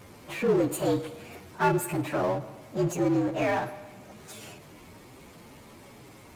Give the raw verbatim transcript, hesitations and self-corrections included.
truly take arms control into a new era.